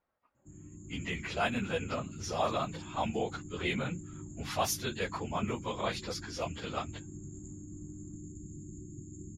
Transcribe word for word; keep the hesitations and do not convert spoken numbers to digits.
In den kleinen Ländern Saarland, Hamburg, Bremen umfasste der Kommandobereich das gesamte Land.